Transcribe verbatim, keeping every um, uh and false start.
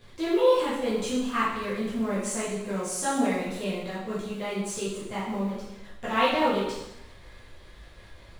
There may have been two happier and more excited girls somewhere in Canada or the United States at that moment, but I doubt it.